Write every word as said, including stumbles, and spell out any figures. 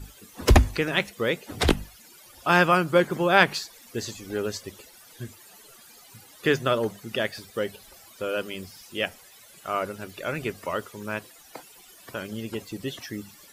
Can an axe break? I have an unbreakable axe! This is realistic. Because not all axes break. So that means, yeah. Oh, I don't have, I don't get bark from that. So I need to get to this tree.